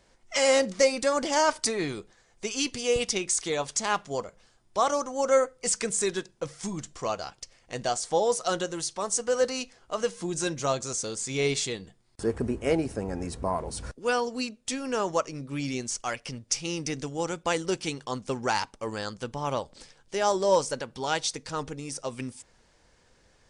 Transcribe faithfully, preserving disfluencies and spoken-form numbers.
And they don't have to! The E P A takes care of tap water. Bottled water is considered a food product, and thus falls under the responsibility of the Foods and Drugs Association. There could be anything in these bottles. Well, we do know what ingredients are contained in the water by looking on the wrap around the bottle. There are laws that oblige the companies of inf-